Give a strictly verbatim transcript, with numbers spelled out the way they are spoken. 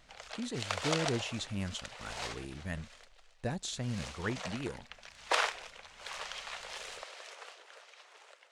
She's as good as she's handsome, I believe, and that's saying a great deal.